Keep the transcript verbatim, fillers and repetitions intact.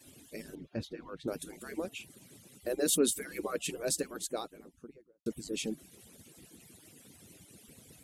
and S D Works not doing very much. And this was very much, you know, S D Works got in a pretty aggressive position.